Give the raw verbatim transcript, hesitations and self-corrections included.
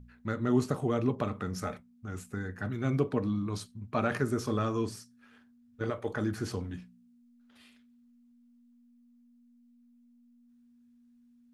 Me, me gusta jugarlo para pensar, este, caminando por los parajes desolados del apocalipsis zombie.